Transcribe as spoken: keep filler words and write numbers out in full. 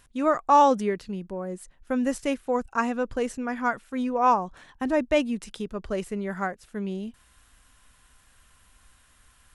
You are all dear to me, boys. From this day forth I have a place in my heart for you all, and I beg you to keep a place in your hearts for me.